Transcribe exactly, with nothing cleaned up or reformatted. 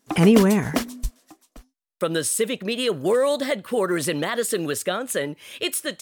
anywhere. From the Civic Media World Headquarters in Madison, Wisconsin, it's the